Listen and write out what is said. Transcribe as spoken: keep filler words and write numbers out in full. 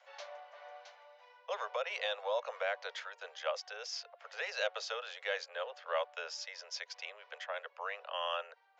Hello everybody, and welcome back to Truth and Justice. For today's episode, as you guys know, throughout this season sixteen, we've been trying to bring on